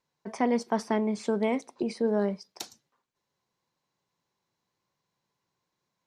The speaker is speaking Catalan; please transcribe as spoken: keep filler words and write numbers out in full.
Vaig a les façanes sud-est i sud-oest.